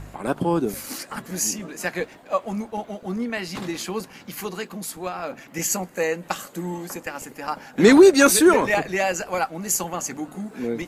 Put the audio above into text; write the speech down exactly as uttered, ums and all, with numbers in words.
par la prod. Impossible. C'est-à-dire qu'on on, on, on imagine des choses, il faudrait qu'on soit des centaines partout, et cetera, et cetera. Mais oui, bien sûr. Les, les, les hasards, voilà, on est cent vingt, c'est beaucoup, ouais. mais